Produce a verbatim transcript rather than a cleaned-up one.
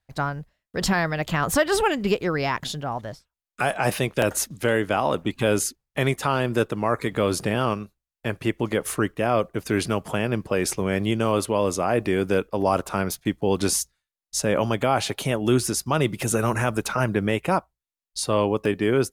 on retirement accounts. So I just wanted to get your reaction to all this. I, I think that's very valid, because anytime that the market goes down and people get freaked out, if there's no plan in place, Luann, you know as well as I do that a lot of times people just say, oh my gosh, I can't lose this money because I don't have the time to make up. So what they do is